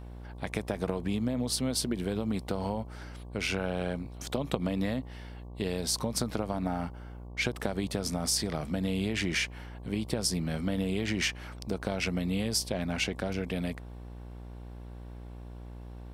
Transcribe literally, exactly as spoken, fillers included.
A keď tak robíme, musíme si byť vedomí toho, že v tomto mene je skoncentrovaná všetká víťazná sila. V mene Ježiš víťazíme, v mene Ježiš dokážeme niesť aj naše každodenné